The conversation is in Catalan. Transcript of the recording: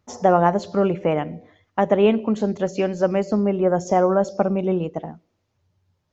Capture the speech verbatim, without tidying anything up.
de vegades proliferen, atraient concentracions de més d'un milió de cèl·lules per mil·lilitre.